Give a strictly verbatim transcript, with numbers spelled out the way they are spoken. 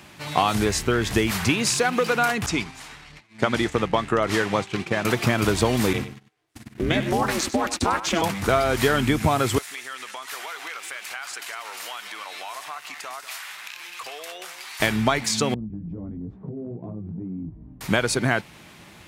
on this Thursday, December the nineteenth. Coming to you from the bunker out here in Western Canada, Canada's only mid-morning sports talk show. Uh, Darren Dupont is with me here in the bunker. What, we had a fantastic hour one doing a lot of hockey talk. Cole and Mike Sillinger joining us. Cole of the Medicine Hat